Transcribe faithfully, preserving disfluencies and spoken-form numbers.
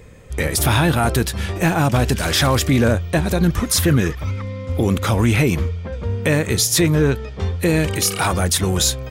Er ist verheiratet, er arbeitet als Schauspieler, er hat einen Putzfimmel und Corey Haim. Er ist Single, er ist arbeitslos.